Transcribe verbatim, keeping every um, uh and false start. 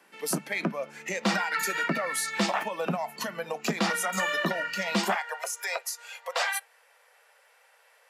It's a paper, hypnotic to the thirst. I'm pulling off criminal capers. I know the cocaine cracker stinks, but that's